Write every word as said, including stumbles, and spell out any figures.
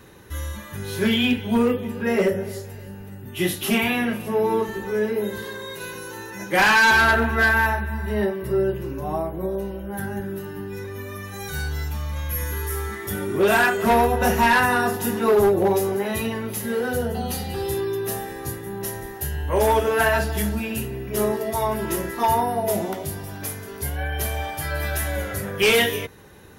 Sleep would be best, just can't afford the rest. I gotta ride to Denver tomorrow night. Well, I called the house but no one answered. For the last two weeks no one was home. Guess